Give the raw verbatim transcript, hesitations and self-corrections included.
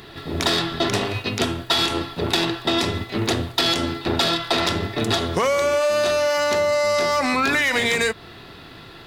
Oh, I'm living in it.